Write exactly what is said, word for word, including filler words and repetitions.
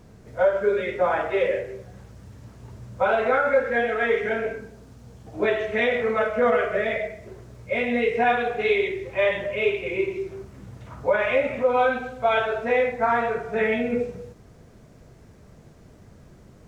uh, to these ideas. But a younger generation, which came to maturity in the seventies and eighties, were influenced by the same kind of things